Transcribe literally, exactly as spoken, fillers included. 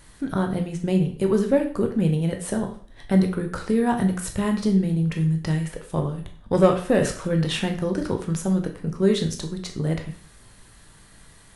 Aunt Emmy's meaning. It was a very good meaning in itself, and it grew clearer and expanded in meaning during the days that followed, although at first Clorinda shrank a little from some of the conclusions to which it led her.